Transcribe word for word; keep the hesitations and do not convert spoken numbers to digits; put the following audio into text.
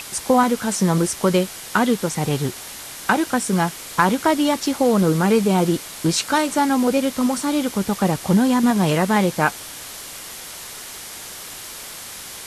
スコ・アルカスの息子であるとされる。アルカスがアルカディア地方の生まれであり、牛飼い座のモデルともされることからこの山が選ばれた。